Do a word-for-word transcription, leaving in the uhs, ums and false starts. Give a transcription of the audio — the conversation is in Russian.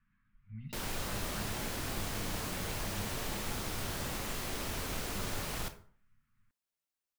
вместе.